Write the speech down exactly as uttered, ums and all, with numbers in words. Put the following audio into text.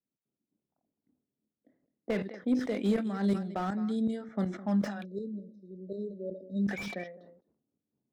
Der Betrieb der ehemaligen Bahnlinie von Pontarlier nach Villers wurde eingestellt.